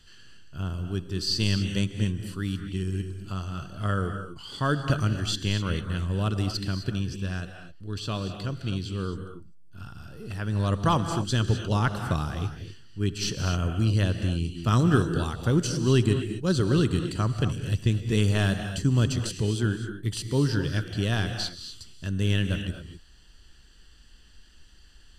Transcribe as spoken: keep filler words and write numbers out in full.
uh, with this Sam Bankman-Fried dude uh, are hard to understand right now. A lot of these companies that were solid companies were uh, having a lot of problems. For example, BlockFi, which uh, we had the founder of BlockFi, which was really good, was a really good company. I think they had too much exposure exposure to F T X, and they ended up